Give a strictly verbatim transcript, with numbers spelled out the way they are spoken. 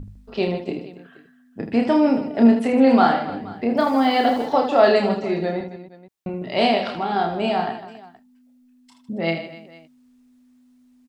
איתי. ופתאום הם מציעים לי מים, פתאום לקוחות שואלים אותי, איך, מה, מי, ו...